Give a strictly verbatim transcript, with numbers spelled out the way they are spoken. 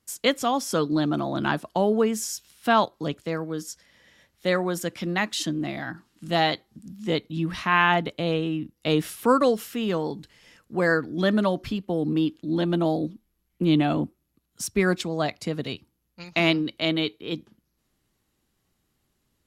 it's also liminal. And I've always felt like there was there was a connection there, that that you had a a fertile field where liminal people meet liminal, you know, spiritual activity. Mm-hmm. And and it it